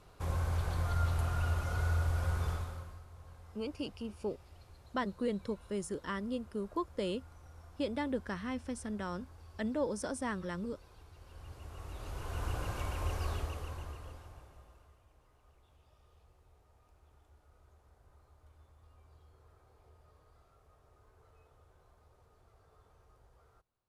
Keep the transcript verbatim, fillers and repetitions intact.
Nguyễn Thị Kim Phụng. Bản quyền thuộc về dự án nghiên cứu quốc tế, hiện đang được cả hai phe săn đón. Ấn Độ rõ ràng là ngựa.